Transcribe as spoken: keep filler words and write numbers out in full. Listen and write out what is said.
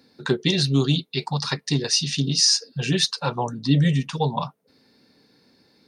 que Pillsbury ait contracté la syphilis juste avant le début du tournoi.